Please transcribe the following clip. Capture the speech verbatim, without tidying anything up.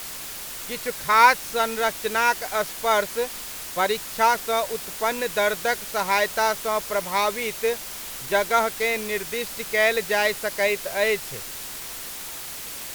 किछु खास संरचनाक स्पर्श परीक्षासँ उत्पन्न दर्दक सहायतासँ प्रभावित जगहकेँ निर्दिष्ट कयल जाय सकैत अछि।